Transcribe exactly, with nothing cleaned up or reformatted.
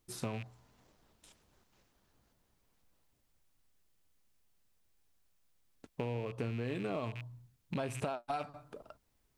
São. Pô, também não. Mas tá.